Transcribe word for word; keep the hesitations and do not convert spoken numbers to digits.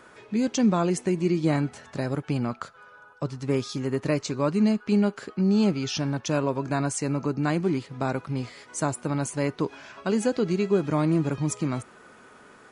bio čembalista i dirigent Trevor Pinnock. Od dve hiljade treće. godine Pinnock nije više na čelu ovog danas jednog od najboljih baroknih sastava na svetu, ali zato diriguje brojnim vrhunskim